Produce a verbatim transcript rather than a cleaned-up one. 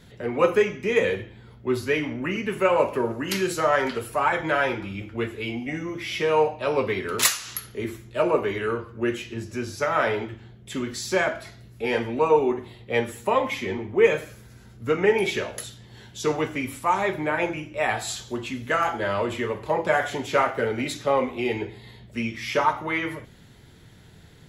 And what they did was they redeveloped or redesigned the five ninety with a new shell elevator, a elevator which is designed to accept and load and function with the mini shells. So with the five ninety S, what you've got now is you have a pump action shotgun, and these come in the Shockwave